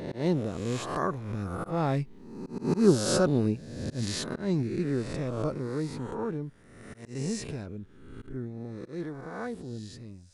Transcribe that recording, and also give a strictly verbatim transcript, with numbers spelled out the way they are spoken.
and then startled by the eye, wheeled suddenly, and descrying the eager Tad Butler racing toward him to his cabin, appearing a moment later with a rifle in his hand.